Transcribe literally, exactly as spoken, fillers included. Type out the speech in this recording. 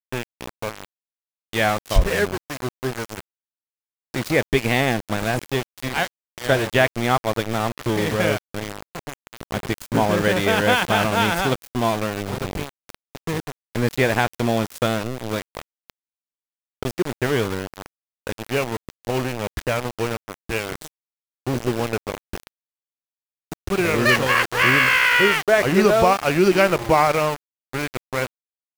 Yeah, I saw that. Everything was bigger than me. He had big hands, man. Last year, he I, tried yeah. to jack me off. I was like, nah, I'm cool, bro. My dick's small already. Right? I don't need to look smaller. And then she had a half Samoan son. It was like, it was good material there. Like, if you ever holding a piano going up the stairs, who's the one that's up there? Put it on the shoulder. Who's back? Are you the bo- Are you the guy in the bottom? Really depressed?